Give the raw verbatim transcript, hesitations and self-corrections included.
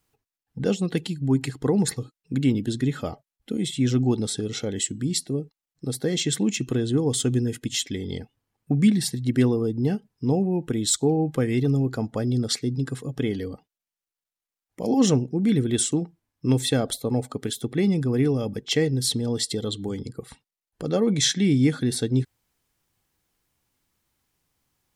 Даже на таких бойких промыслах, где не без греха, то есть ежегодно совершались убийства, настоящий случай произвел особенное впечатление. Убили среди белого дня нового приискового поверенного компании наследников Апрелева. Положим, убили в лесу, но вся обстановка преступления говорила об отчаянной смелости разбойников. По дороге шли и ехали с одних